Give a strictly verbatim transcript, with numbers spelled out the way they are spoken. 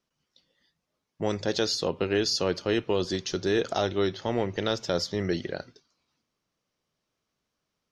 منتج از سابقه سایتهای بازدید شده، الگوریتمها ممکن است تصمیم بگیرند